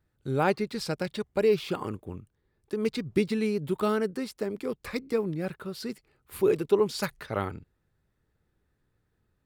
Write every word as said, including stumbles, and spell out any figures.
لالچہِ سطح چھےٚ پریشان کن، تہٕ مےٚ چھ بجلی دکانہٕ دٔسۍ تمہ کیو تھدیو نیرخو سۭتۍ فٲیدٕ تلن سخ کھران۔